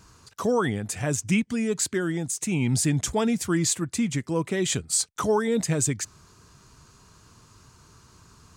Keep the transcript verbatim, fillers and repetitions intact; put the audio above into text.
Corient has deeply experienced teams in twenty-three strategic locations. Corient has ex-